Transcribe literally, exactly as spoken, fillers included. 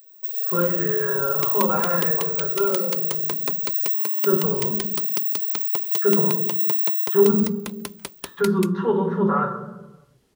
所以后来反正这种这种纠就是错综复杂